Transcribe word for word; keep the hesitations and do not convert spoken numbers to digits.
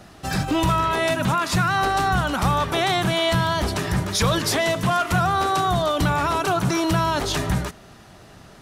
মায়ের ভাষণ হবে রে আজ, চলছে বড়